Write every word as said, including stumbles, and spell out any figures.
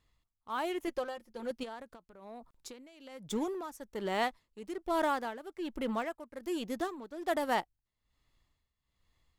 ஆயிரத்தி தொள்ளாயிரத்தி தொண்ணூத்தி ஆறுக்கு அப்புறம் சென்னையில ஜூன் மாசத்துல எதிர்பாராத அளவுக்கு இப்படி மழை கொட்டுறது இதுதான் முதல் தடவ.